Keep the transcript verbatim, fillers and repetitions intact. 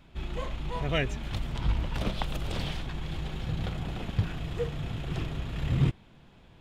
Давайте.